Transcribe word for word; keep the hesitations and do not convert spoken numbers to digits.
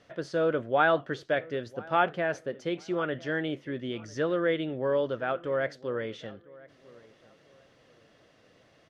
Episode of Wild Perspectives, the podcast that takes you on a journey through the exhilarating world of outdoor exploration.